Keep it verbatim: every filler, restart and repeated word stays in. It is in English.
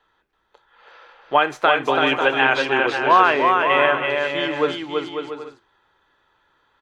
Weinstein, Weinstein believed that Ashley was lying, and, and he was, he was, was, was